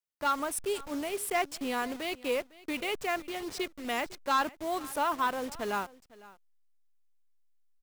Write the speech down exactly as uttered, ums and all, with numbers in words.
Kamsky उन्नैस सए छियानबे के फिडे चैंपियनशिप मैच कार्पोवसँ हारल छलाह।